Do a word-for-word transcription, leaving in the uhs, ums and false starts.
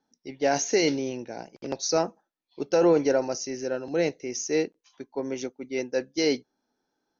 Ibya Seninga Innocent utarongera amasezerano muri Etincelles bikomeje kugenda byegera